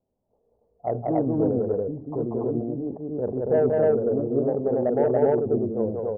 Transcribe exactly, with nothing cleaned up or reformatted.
aggiungere piccoli modifiche per risolvere il lavoro dei bisogni.